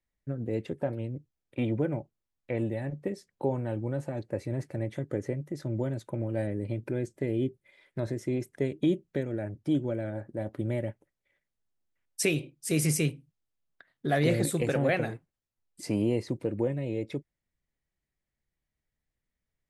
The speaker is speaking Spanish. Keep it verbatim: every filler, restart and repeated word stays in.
No, de hecho, también, y bueno, el de antes, con algunas adaptaciones que han hecho al presente, son buenas, como la del ejemplo este de It. No sé si viste It, pero la antigua, la, la primera, Sí, sí, sí, sí. La vieja es que súper esa me parece, buena. sí, es súper buena y de hecho